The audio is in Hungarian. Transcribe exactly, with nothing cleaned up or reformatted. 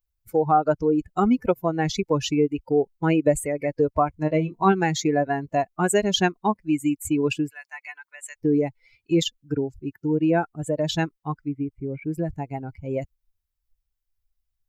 Hallgatóit, a mikrofonnál Sipos Ildikó, mai beszélgető partnereim Almási Levente, az er es em akvizíciós üzletágának vezetője, és Gróf Viktória, az er es em akvizíciós üzletágának helyett